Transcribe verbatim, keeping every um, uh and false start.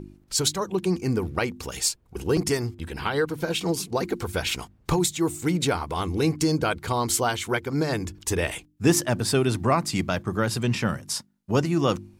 So start looking in the right place. With LinkedIn, you can hire professionals like a professional. Post your free job on linkedin dot com slash recommend today. This episode is brought to you by Progressive Insurance. Whether you love